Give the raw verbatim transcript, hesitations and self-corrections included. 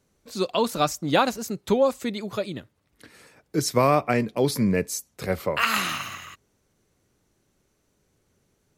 So ausrasten. Ja, das ist ein Tor für die Ukraine. Es war ein Außennetztreffer. Ah.